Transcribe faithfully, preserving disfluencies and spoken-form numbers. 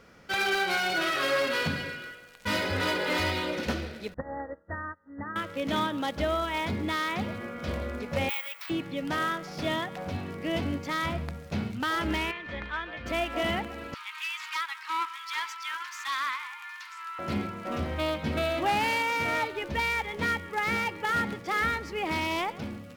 You better stop knocking on my door at night. You better keep your mouth shut, good and tight. My man's an undertaker, and he's got a coffin just your size. Well, you better not brag about the times we had.